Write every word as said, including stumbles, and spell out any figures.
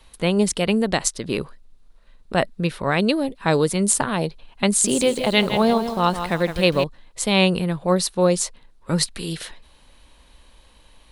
thing is getting the best of you. But before I knew it, I was inside and seated at an oilcloth-covered table, saying in a hoarse voice, "Roast beef."